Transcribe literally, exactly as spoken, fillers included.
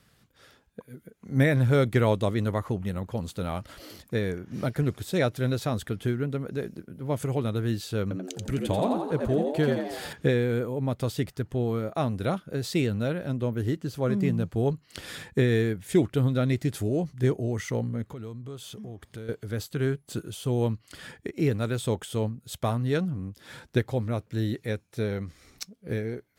med en hög grad av innovation inom konsterna. Eh, man kan nog säga att renässanskulturen det, det, det var förhållandevis eh, brutal epok. Eh, om man tar sikte på andra eh, scener än de vi hittills varit mm. inne på. Eh, fjortonhundranittiotvå, det år som Columbus åkte västerut, så enades också Spanien. Det kommer att bli ett... Eh, eh,